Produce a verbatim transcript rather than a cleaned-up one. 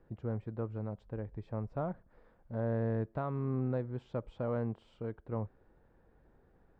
i czułem się dobrze na czterech tysiącach. Tam najwyższa przełęcz, którą